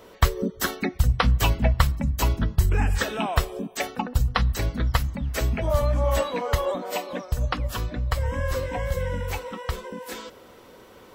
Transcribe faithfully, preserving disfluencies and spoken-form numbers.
Bless the Lord.